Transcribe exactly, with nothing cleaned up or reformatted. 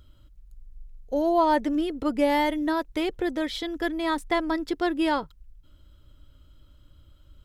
ओह् आदमी बगैर न्हाते प्रदर्शन करने आस्तै मंच पर गेआ।